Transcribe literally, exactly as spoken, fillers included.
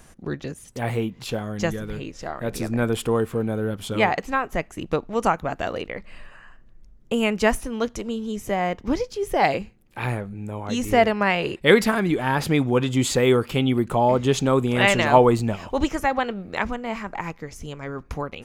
we're just. I hate showering just together. Hate showering That's together. Another story for another episode. Yeah, it's not sexy, but we'll talk about that later. And Justin looked at me and he said, "What did you say?" I have no idea. You said, "Am I?" Every time you ask me, "What did you say?" or "Can you recall?" just know the answer is always no. Well, because I want to, I want to have accuracy in my reporting.